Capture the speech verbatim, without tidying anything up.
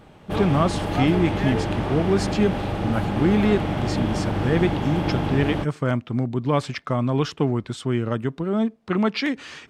У нас в Києві, Київській області на хвилі вісімдесят дев'ять і чотири еф ем. Тому, будь ласка, налаштовуйте свої радіоприймачі